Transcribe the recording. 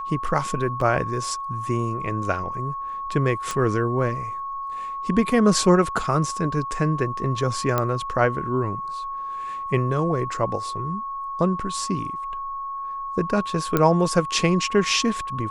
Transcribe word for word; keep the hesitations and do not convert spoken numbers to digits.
He profited by this theing and thouing to make further way. He became a sort of constant attendant in Josiana's private rooms, in no way troublesome, unperceived. The Duchess would almost have changed her shift before